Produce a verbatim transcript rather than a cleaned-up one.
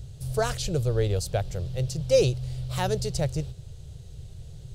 fraction of the radio spectrum, and to date haven't detected